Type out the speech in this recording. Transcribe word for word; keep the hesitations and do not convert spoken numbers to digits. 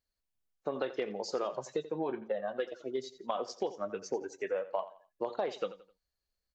そんだけもう、それはバスケットボールみたいな、あんだけ激しく、まあ、スポーツなんでもそうですけど、やっぱ、若い人